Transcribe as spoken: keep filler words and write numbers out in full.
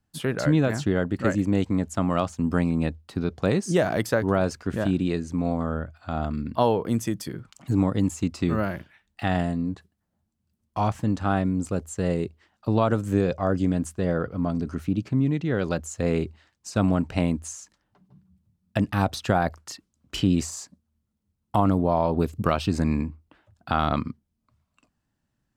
street to art. To me, that's yeah. street art because right. he's making it somewhere else and bringing it to the place. Yeah, exactly. Whereas graffiti yeah. is more... Um, oh, in situ. Is more in situ. Right. And oftentimes, let's say, a lot of the arguments there among the graffiti community are, let's say, someone paints an abstract piece on a wall with brushes and um,